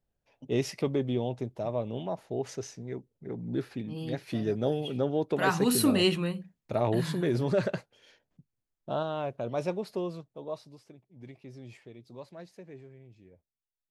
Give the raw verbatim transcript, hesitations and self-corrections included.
Esse que eu bebi ontem tava numa força assim, eu, eu, meu filho, minha Eita, filha, não, rapaz. não vou tomar Pra isso aqui russo não. mesmo, hein? Pra russo mesmo. Ah, cara, mas é gostoso. Eu gosto dos trin- drinkzinhos diferentes. Eu gosto mais de cerveja hoje em dia.